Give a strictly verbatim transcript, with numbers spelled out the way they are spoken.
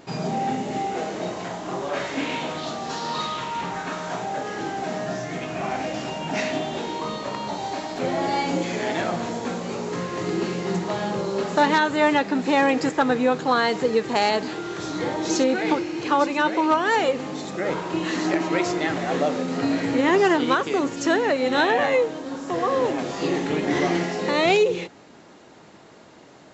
So how's Erina comparing to some of your clients that you've had? She holding up all right? She's great. She's got great stamina. I love it. Yeah, I got her muscles too, you know? Oh. Hey?